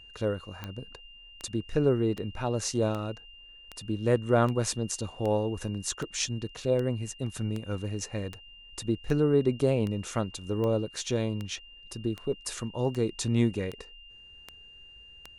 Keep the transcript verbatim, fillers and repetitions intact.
clerical habit, to be pilloried in Palace Yard, to be led round Westminster Hall with an inscription declaring his infamy over his head, to be pilloried again in front of the Royal Exchange, to be whipped from Aldgate to Newgate.